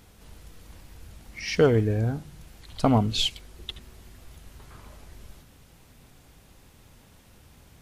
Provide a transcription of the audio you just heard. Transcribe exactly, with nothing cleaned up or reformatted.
Şöyle. Tamamdır.